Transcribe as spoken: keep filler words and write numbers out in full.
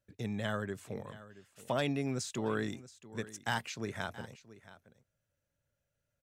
in narrative form, in narrative form. Finding the story, Finding the story that's actually happening. Actually happening.